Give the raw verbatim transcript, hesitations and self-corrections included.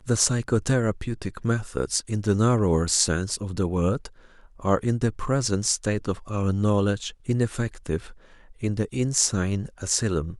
The psychotherapeutic methods, in the narrower sense of the word, are in the present state of our knowledge ineffective in the insane asylum,